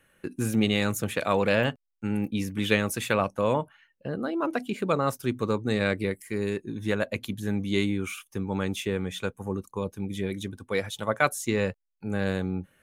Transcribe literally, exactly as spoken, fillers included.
zmieniającą się aurę i zbliżające się lato. No i mam taki chyba nastrój podobny jak, jak wiele ekip z N B A już w tym momencie. Myślę powolutku o tym, gdzie, gdzie by tu pojechać na wakacje,